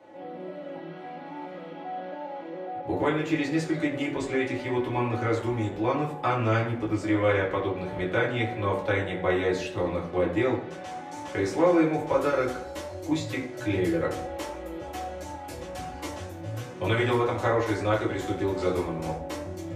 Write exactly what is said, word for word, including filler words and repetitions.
Буквально через несколько дней после этих его туманных раздумий и планов, она, не подозревая о подобных метаниях, но втайне боясь, что он охладел, прислала ему в подарок кустик клевера. Он увидел в этом хороший знак и приступил к задуманному.